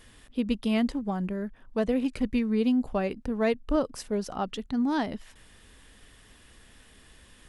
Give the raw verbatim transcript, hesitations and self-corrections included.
He began to wonder whether he could be reading quite the right books for his object in life.